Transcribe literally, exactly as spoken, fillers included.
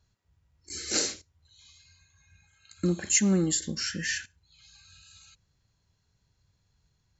ну почему не слушаешь